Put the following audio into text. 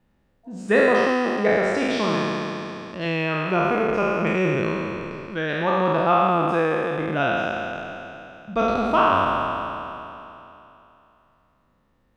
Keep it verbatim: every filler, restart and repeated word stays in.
זה יחסית שונה. ואפילו קצת מעבר. ומאוד מאוד אהבנו את זה בגלל זה. בתקופה.